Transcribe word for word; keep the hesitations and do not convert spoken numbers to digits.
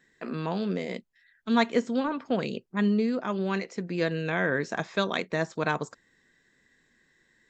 moment, I'm like, it's one point I knew I wanted to be a nurse. I felt like that's what I was